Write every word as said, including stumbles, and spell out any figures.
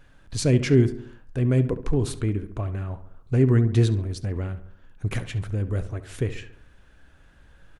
To say truth, they made but poor speed of it by now, labouring dismally as they ran, and catching for their breath like fish.